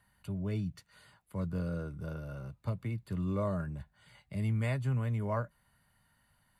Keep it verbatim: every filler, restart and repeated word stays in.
to wait for the, the puppy to learn. And imagine when you are